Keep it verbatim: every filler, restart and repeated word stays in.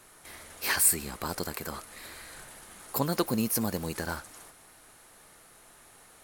安いアパートだけど、こんなとこにいつまでもいたら